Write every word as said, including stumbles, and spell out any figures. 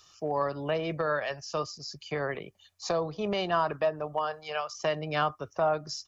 for labor and Social Security. So he may not have been the one, you know, sending out the thugs